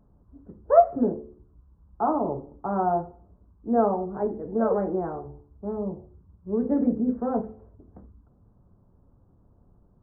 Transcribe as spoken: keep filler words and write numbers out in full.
Christmas. Oh, uh, no, I not right now. Oh, we're gonna be defrosted.